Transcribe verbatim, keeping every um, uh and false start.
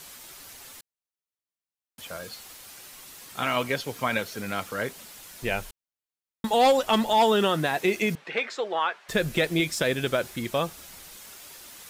I don't know. I guess we'll find out soon enough, right? Yeah. I'm all I'm all in on that. It, it takes a lot to get me excited about FIFA.